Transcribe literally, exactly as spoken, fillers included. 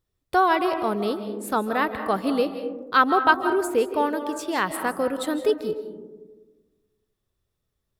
ତ ଆଡ଼େ ଅନେଇ ସମ୍ରାଟ କହିଲେ, ଆମ ପାଖରୁ ସେ କ'ଣ କିଛି ଆଶା କରୁଛନ୍ତି କି?